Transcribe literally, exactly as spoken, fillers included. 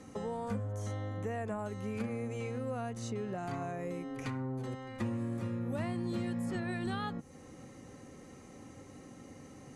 want, then I'll give you what you like. When you turn up